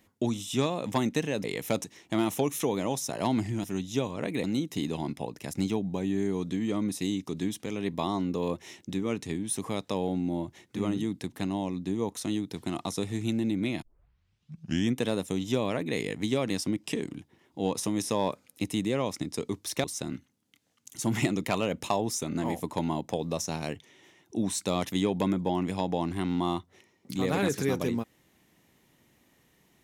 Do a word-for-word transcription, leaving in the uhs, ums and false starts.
Och jag var inte rädd för att, jag menar, folk frågar oss här, ja men hur för att göra grejer? Ni tid att ha en podcast, ni jobbar ju och du gör musik och du spelar i band och du har ett hus att sköta om och du mm. har en YouTube-kanal, du har också en YouTube-kanal. Alltså hur hinner ni med? Vi är inte rädda för att göra grejer, vi gör det som är kul. Och som vi sa i tidigare avsnitt så uppskattelsen, som vi ändå kallar det, pausen, när ja. vi får komma och podda så här ostört. Vi jobbar med barn, vi har barn hemma. Ja, det här är tre timmar.